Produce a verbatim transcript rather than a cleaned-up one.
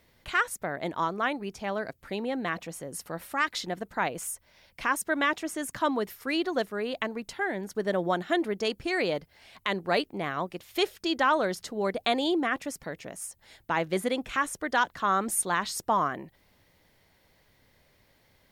Casper, an online retailer of premium mattresses for a fraction of the price. Casper mattresses come with free delivery and returns within a one hundred day period. And right now, get fifty dollars toward any mattress purchase by visiting casper dot com slash spawn.